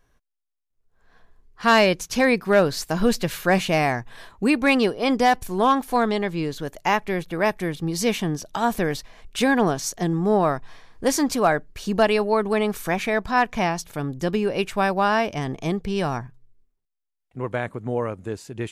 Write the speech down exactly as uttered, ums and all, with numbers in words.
Hi, it's Terry Gross, the host of Fresh Air. We bring you in-depth, long-form interviews with actors, directors, musicians, authors, journalists, and more. Listen to our Peabody Award-winning Fresh Air podcast from W H Y Y and N P R. And we're back with more of this edition